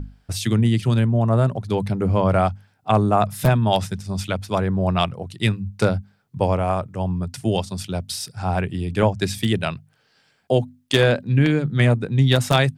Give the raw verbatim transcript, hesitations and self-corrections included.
tjugonio kronor i månaden, och då kan du höra alla fem avsnitt som släpps varje månad och inte bara de två som släpps här i gratisfeeden. Och nu med nya sajten